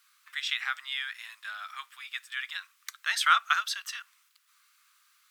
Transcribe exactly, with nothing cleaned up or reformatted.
Appreciate having you, and uh, hope we get to do it again. Thanks, Rob. I hope so, too.